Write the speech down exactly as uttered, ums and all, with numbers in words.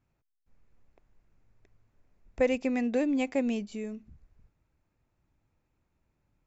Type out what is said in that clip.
порекомендуй мне комедию